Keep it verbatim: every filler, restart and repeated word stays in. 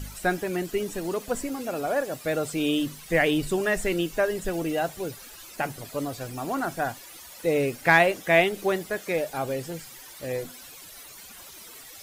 constantemente inseguro, pues sí, mandar a la verga. Pero si te hizo una escenita de inseguridad, pues tampoco no seas mamona. O sea, te cae, cae en cuenta que a veces... Eh,